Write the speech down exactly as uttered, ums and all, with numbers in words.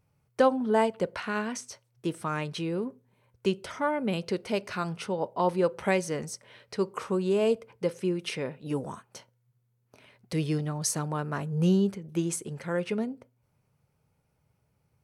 Don't let the past define you. Determine to take control of your present to create the future you want. Do you know someone might need this encouragement?